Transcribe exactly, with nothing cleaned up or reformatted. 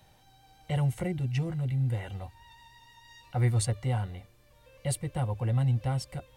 Era un freddo giorno d'inverno. Avevo sette anni e aspettavo con le mani in tasca